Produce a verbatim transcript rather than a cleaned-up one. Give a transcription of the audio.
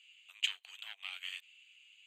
做管控下嘅。